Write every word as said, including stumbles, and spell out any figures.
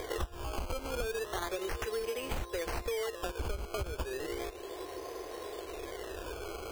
Unloaded items to release their stored